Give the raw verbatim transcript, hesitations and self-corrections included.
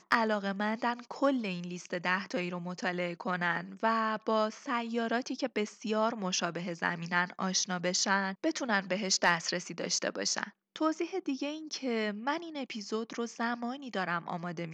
علاقه‌مندن کل این لیست ده تایی رو مطالعه کنن و با سیاراتی که بسیار مشابه زمینن آشنا بشن، بتونن بهش دسترسی داشته باشن. توضیح دیگه این که من این اپیزود رو زمانی دارم آماده